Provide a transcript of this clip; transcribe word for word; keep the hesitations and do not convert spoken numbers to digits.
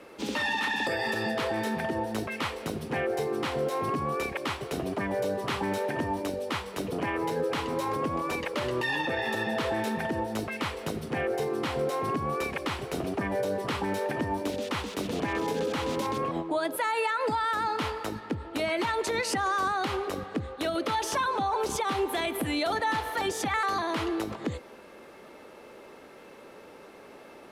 我在仰望月亮之上，有多少梦想在自由地飞翔。